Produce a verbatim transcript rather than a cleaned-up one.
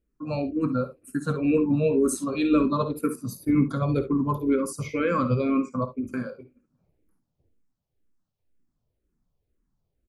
موجودة في فرق أمور وأمور، وإسرائيل لو ضربت في فلسطين والكلام ده كله برضه بيأثر شوية، ولا ده ملوش علاقة بالفئة دي؟